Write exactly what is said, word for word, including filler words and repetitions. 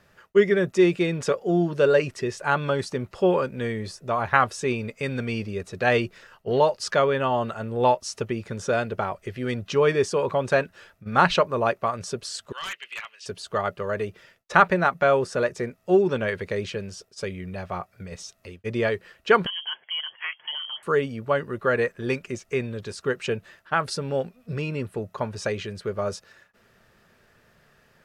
We're going to dig into all the latest and most important news that I have seen in the media today. Lots going on and lots to be concerned about. If you enjoy this sort of content, mash up the like button, subscribe if you haven't subscribed already, tap in that bell, selecting all the notifications so you never miss a video. Jump free, you won't regret it. Link is in the description. Have some more meaningful conversations with us.